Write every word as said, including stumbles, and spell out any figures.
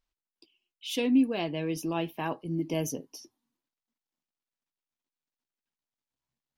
Show me where there is life out in the desert.